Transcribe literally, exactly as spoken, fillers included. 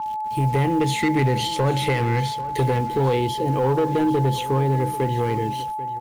He then distributed sledgehammers to the employees and ordered them to destroy the refrigerators.